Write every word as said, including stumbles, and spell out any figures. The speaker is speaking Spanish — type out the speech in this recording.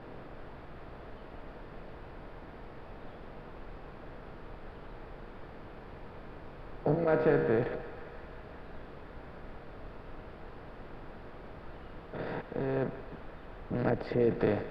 Un machete. Eh, machete.